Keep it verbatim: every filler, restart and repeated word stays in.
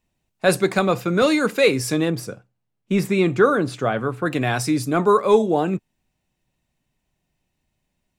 has become a familiar face in IMSA. He's the endurance driver for Ganassi's number oh one